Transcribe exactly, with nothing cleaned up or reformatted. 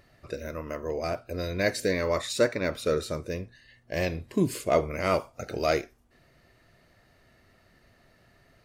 Then I don't remember what. And then the next thing I watched the second episode of something, and poof, I went out like a light.